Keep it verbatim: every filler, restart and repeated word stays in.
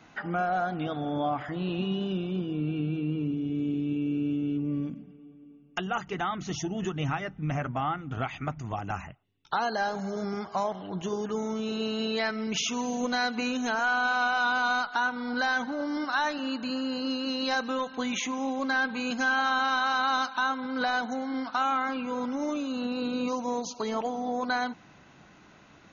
अल्लाह के नाम से शुरू जो निहायत मेहरबान रहमत वाला है। अलहुम अर्जुलुन यमशून बिहा अम लहुम ऐदीन यबतिशून बिहा अम लहुम अयुनुन युबसिरून